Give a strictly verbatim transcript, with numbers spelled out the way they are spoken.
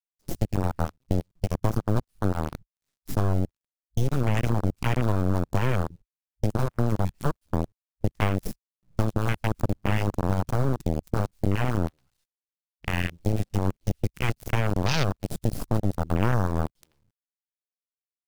So even writing adding on them down is not really helpful because there's not helpful find an alternative for phenomenon. And if you if you can't sound well, it's just things of an hour.